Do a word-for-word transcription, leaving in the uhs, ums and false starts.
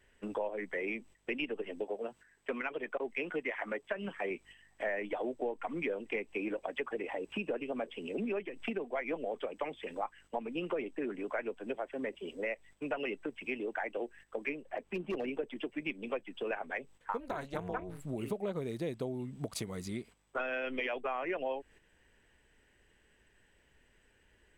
過去俾俾呢度嘅情報局啦，就問下佢哋究竟佢哋係咪真係誒有過咁樣嘅記錄，或者佢哋係知道啲咁嘅情形。咁如果知道嘅話，如果我作為當事人嘅話，我咪應該亦都要了解到究竟發生咩情形咧？咁等我亦都自己了解到究竟誒邊啲我應該接觸，邊啲唔應該接觸咧？係咪？咁但係有冇回覆咧？佢哋即係到目前為止誒未有㗎，因為我。